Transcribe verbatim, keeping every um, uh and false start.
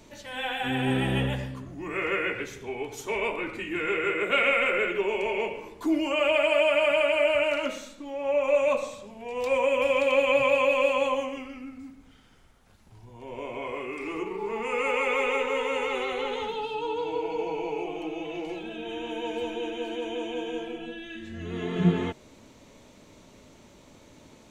Questo sol chiedo, questo sol al re.